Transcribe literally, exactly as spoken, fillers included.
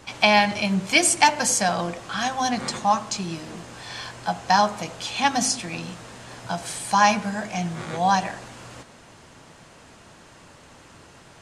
And in this episode, I want to talk to you about the chemistry of fiber and water.